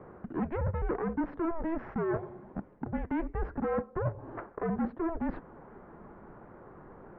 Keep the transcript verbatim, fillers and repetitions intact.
Again, we understand this, uh, we take this graph to understand this